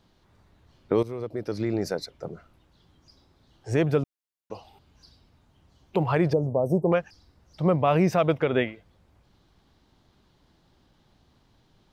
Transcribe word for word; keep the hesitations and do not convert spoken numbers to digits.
रोज रोज अपनी तजलील नहीं सह सकता मैं। ज़ेब जल्द, तुम्हारी जल्दबाजी तुम्हें तुम्हें बागी साबित कर देगी।